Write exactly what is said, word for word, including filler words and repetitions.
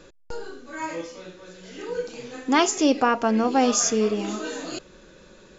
настя и папа новая серия